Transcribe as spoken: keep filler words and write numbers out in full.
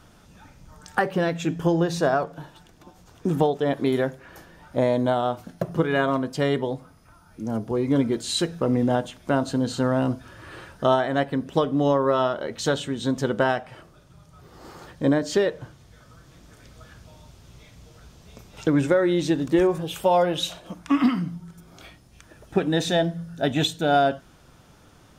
I can actually pull this out, the volt amp meter, and uh, put it out on the table. Now, boy, you're going to get sick by me match bouncing this around. Uh, and I can plug more uh, accessories into the back. And that's it. It was very easy to do. As far as putting this in, I just uh,